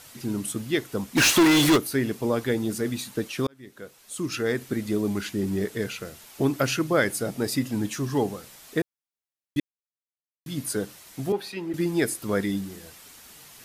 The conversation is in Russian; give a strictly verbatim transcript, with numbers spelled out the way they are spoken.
субъектом и что ее целеполагание зависит от человека, сужает пределы мышления Эша. Он ошибается относительно чужого. Это убийца вовсе не венец творения.